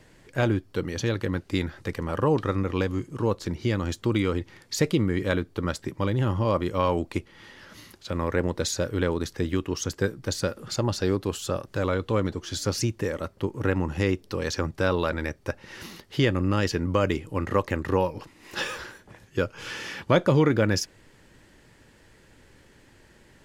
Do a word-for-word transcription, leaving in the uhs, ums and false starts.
älyttömiä. Sen jälkeen mentiin tekemään Roadrunner-levy Ruotsin hienoihin studioihin. Sekin myi älyttömästi. Mä olin ihan haavi auki, sanoo Remu tässä Yle Uutisten jutussa. Sitten tässä samassa jutussa täällä on jo toimituksessa siteerattu Remun heittoa, ja se on tällainen, että hienon naisen body on rock and roll. Ja vaikka Hurriganes